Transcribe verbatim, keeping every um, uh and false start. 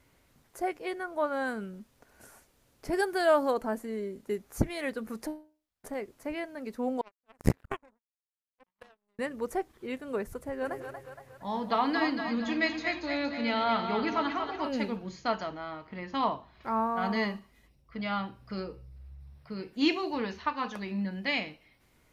책 읽는 거는 최근 들어서 다시 이제 취미를 좀 붙여 책, 책 읽는 게 좋은 거 같네. 뭐 책 읽은 거 있어, 최근에? 어, 나는 요즘에 책을 그냥 여기서는 한국어 책을 응. 못 사잖아. 그래서 아, 나는 그냥 그, 그 이북을 사가지고 읽는데